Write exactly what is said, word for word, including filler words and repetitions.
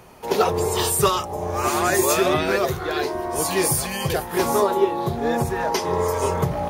La petite ça. Aïe, aïe, aïe. Ok, jusqu'à présent,